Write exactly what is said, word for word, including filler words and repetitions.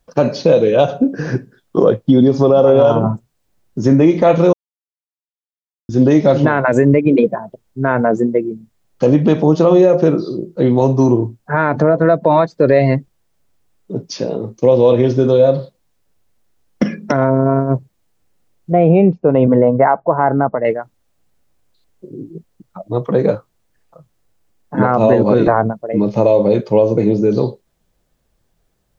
अच्छा रे यार, तो क्यूरियस बना रहे हो यार। हाँ। जिंदगी काट रहे हो, जिंदगी काट लो। ना ना, जिंदगी नहीं काट, ना ना जिंदगी नहीं। करीब में पहुंच रहा हूँ या फिर अभी बहुत दूर हूँ? हाँ, थोड़ा थोड़ा पहुंच तो रहे हैं। अच्छा, थोड़ा सा और हिंट्स दे दो यार। आ, नहीं, हिंट्स तो नहीं मिलेंगे, आपको हारना पड़ेगा। खाना पड़ेगा। मत हाँ हारो बिल्कुल, भाई, हारना पड़ेगा। मत हराओ भाई, थोड़ा सा तो हिंट्स दे दो।